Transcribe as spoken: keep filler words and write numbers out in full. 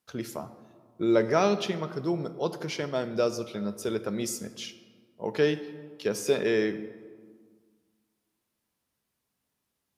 חליפה. לגארד שעם הכדור מאוד קשה מהעמדה הזאת לנצל את המיסמץ', אוקיי? כי עשה...